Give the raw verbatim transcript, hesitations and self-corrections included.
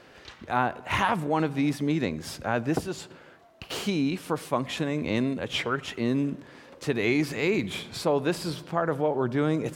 Uh, have one of these meetings. Uh, this is key for functioning in a church in today's age. So this is part of what we're doing. It's